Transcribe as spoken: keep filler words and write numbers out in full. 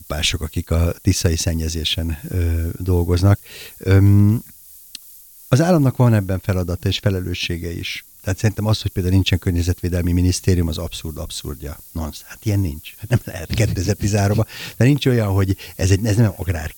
munkások, akik a tiszai szennyezésen ö, dolgoznak. Ö, az államnak van ebben feladata és felelőssége is. Tehát szerintem az, hogy például nincsen környezetvédelmi minisztérium, az abszurd, abszurdja. Nonsz, hát ilyen nincs. Hát nem lehet kétezer-tizenháromban. De nincs olyan, hogy ez, egy, ez nem agrár